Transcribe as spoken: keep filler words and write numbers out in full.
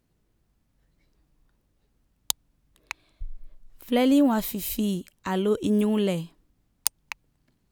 Fleli wafifi alo inyule.